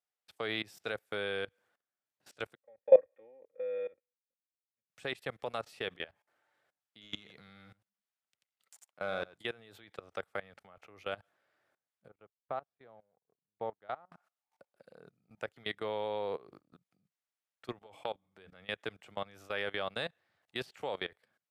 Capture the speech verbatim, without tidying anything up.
swojej strefy, strefy komfortu przejściem ponad siebie. I jeden jezuita to tak fajnie tłumaczył, że, że pasją Boga, takim jego turbo hobby, no nie tym, czym on jest zajawiony, jest człowiek.